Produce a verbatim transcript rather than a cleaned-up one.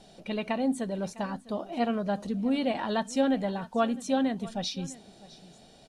che le carenze dello Stato erano da attribuire all'azione della coalizione antifascista.